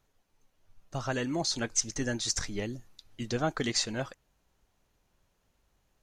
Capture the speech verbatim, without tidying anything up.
Parallèlement à son activité d'industriel, il devint collectionneur.